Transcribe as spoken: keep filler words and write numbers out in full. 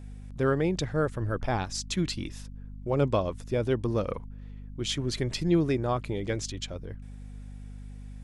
There remained to her from her past two teeth, one above, the other below, which she was continually knocking against each other.